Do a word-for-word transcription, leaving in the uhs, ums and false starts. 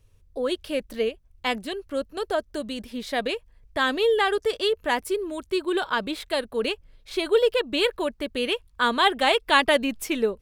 ওই ক্ষেত্রে একজন প্রত্নতত্ত্ববিদ হিসাবে, তামিলনাড়ুতে এই প্রাচীন মূর্তিগুলো আবিষ্কার করে সেগুলিকে বের করতে পেরে আমার গায়ে কাঁটা দিচ্ছিল।